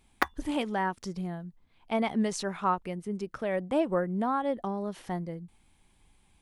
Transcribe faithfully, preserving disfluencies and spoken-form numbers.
They laughed at him and at Mister Hopkins and declared they were not at all offended.